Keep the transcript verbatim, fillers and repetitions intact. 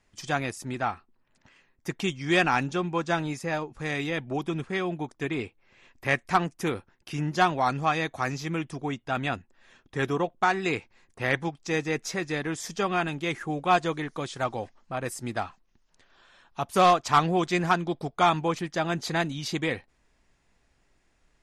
주장했습니다. 특히 유엔 안전보장이사회의 모든 회원국들이 데탕트, 긴장 완화에 관심을 두고 있다면 되도록 빨리 대북제재 체제를 수정하는 게 효과적일 것이라고 말했습니다. 앞서 장호진 한국 국가안보실장은 지난 이십 일